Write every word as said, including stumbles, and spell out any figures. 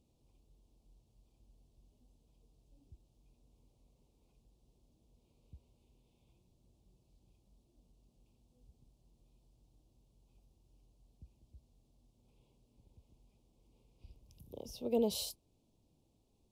So we're going to